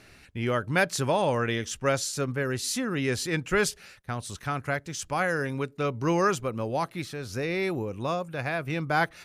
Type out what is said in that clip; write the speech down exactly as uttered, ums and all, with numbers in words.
New York Mets have already expressed some very serious interest. Counsell's contract expiring with the Brewers, but Milwaukee says they would love to have him back.